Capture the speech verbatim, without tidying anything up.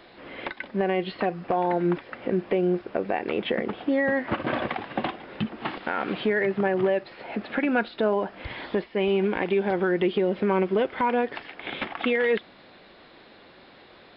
And then I just have balms and things of that nature in here. Um, here is my lips. It's pretty much still the same. I do have a ridiculous amount of lip products. Here is